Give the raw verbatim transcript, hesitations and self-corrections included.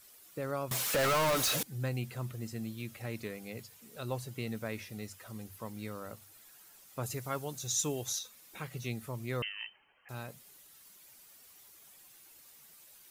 There are there aren't many companies in the U K doing it. A lot of the innovation is coming from Europe. But if I want to source packaging from Europe, uh,